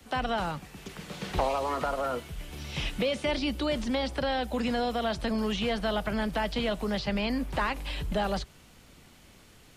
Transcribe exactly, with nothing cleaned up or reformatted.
Tarda. Hola, bona tarda. Bé, Sergi, tu ets mestre coordinador de les tecnologies de l'aprenentatge i el coneixement, T A C, de les